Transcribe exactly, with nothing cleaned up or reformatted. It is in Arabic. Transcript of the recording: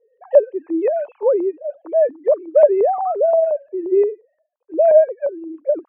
كالكتيان شوية أسماك جمبري على آخره. لا يرجع